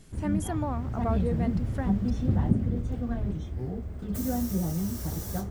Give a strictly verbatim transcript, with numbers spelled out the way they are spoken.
Tell me some more about your event in France.